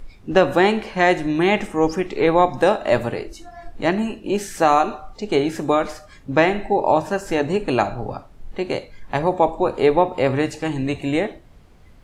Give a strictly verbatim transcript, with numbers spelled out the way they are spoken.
The bank has made profit above the average, यानी इस साल, ठीक है, इस वर्ष बैंक को औसत से अधिक लाभ हुआ। ठीक है, आई होप आपको एबव एवरेज का हिंदी क्लियर